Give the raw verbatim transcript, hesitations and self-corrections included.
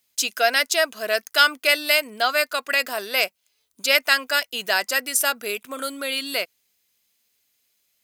चिकनाचें भरतकाम केल्ले नवे कपडे घाल्ले जे तांकां ईदाच्या दिसा भेट म्हणून मेळिल्ले.